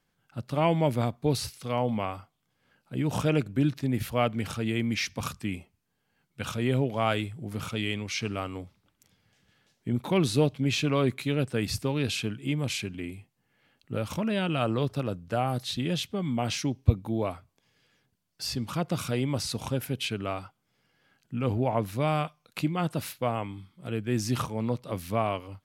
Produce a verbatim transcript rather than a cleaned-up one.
הטראומה והפוסט-טראומה היו חלק בלתי נפרד מחיי משפחתי, בחיי הוריי ובחיינו שלנו. עם כל זאת, מי שלא הכיר את ההיסטוריה של אמא שלי, לא יכול היה לעלות על הדעת שיש בה משהו פגוע. שמחת החיים הסוחפת שלה לא הועבה כמעט אף פעם על ידי זיכרונות עבר